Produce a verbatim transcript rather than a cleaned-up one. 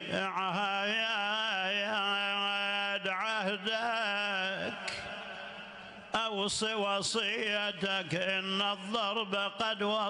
عهد عهدك أوصي وصيتك إن الضرب قد وصل